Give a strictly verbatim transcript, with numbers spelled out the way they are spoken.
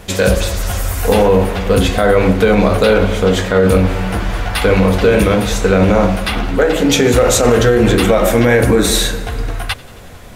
steps, or do I just carry on doing what I do? So I just carried on doing what I was doing, man, still am now. Making tunes like Summer Dreams, it was like, for me it was